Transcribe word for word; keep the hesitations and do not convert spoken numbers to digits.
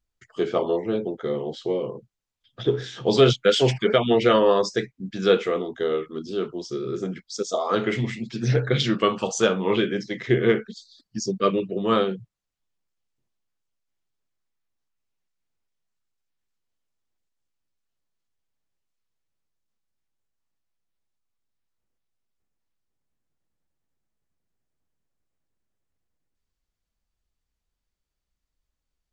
je préfère manger, donc euh, en soi, euh, en soi, j'ai la chance, je préfère manger un, un steak qu'une pizza, tu vois. Donc euh, je me dis, bon, ça, ça, du coup, ça sert à rien que je mange une pizza, quoi. Je vais pas me forcer à manger des trucs euh, qui sont pas bons pour moi.